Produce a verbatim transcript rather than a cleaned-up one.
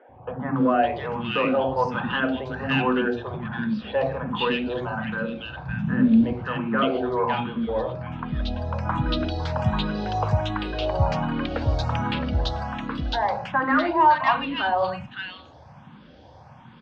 Again, why it was so helpful to have things in order so we can check and according to the manifest and make sure we got what we were hoping for. Alright, so now we have all these tiles.